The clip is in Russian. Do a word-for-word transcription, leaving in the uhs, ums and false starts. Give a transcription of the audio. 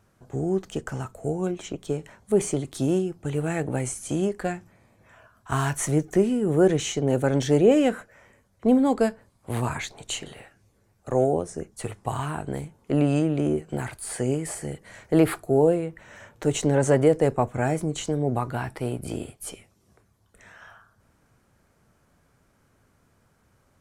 Будки, колокольчики, васильки, полевая гвоздика. А цветы, выращенные в оранжереях, немного важничали. Розы, тюльпаны, лилии, нарциссы, левкои, точно разодетые по-праздничному богатые дети.